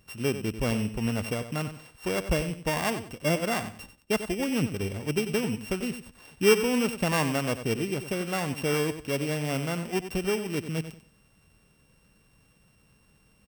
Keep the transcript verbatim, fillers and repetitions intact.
luddig poäng på mina köp, men får jag poäng på allt, överallt? Jag får ju inte det, och det är dumt, för visst, geobonus kan användas till resor, launcher och uppgraderingar, men otroligt mycket